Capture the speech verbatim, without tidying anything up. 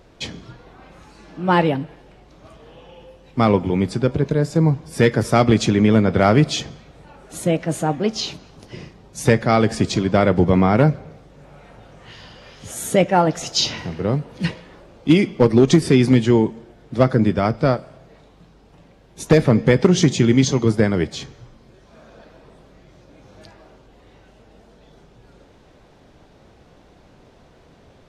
Marijan. Malo glumice da pretresemo. Seka Sablić ili Milena Dravić? Seka Sablić. Seka Aleksić ili Dara Bubamara? Seka Aleksić. Dobro. I odluči se između dva kandidata, Stefan Petrušić ili Mišel Gozdenović?